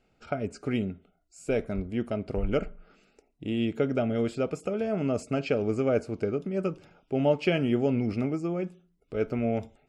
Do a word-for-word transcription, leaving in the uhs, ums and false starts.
Hide Screen Second View Controller. И когда мы его сюда подставляем, у нас сначала вызывается вот этот метод. По умолчанию его нужно вызывать, поэтому